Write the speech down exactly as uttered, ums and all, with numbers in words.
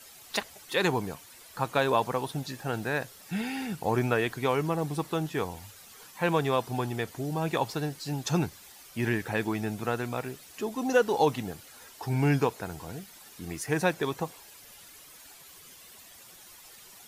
쫙 째려보며 가까이 와보라고 손짓하는데 어린 나이에 그게 얼마나 무섭던지요. 할머니와 부모님의 보호막이 없어진 저는 이를 갈고 있는 누나들 말을 조금이라도 어기면 국물도 없다는 걸 이미 세 살 때부터